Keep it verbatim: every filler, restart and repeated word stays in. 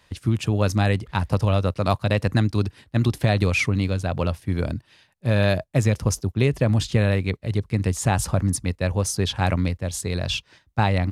Egy fülcsó az már egy áthatolhatatlan akadály, tehát nem tud, nem tud felgyorsulni igazából a füvön. Ezért hoztuk létre, most jelenleg egyébként egy száz harminc méter hosszú és három méter széles pályán